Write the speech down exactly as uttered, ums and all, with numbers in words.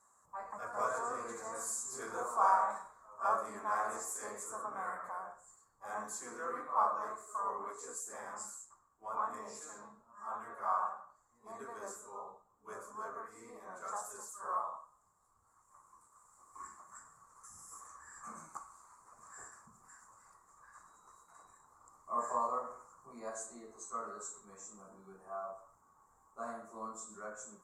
I pledge allegiance to the flag of the United States of America and to the republic for which it stands, one nation, under God, indivisible, with liberty and justice for all. Our Father, we ask Thee at the start of this commission that we would have Thy influence and direction